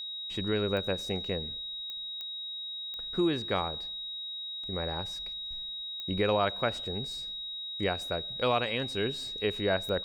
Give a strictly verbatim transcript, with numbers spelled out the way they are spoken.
You should really let that sink in. Who is God, you might ask? You get a lot of questions if you ask that, a lot of answers if you ask that